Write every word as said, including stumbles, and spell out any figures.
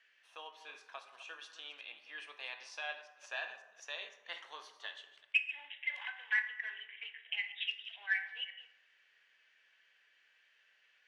Philips's customer service team, and here's what they had to said, said, say, pay close attention. It will still automatically fix and chips or make